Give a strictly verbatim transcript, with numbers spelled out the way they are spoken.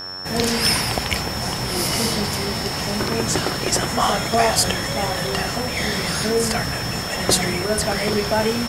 He's a, he's a mock pastor in the town here, starting a new ministry. Welcome everybody.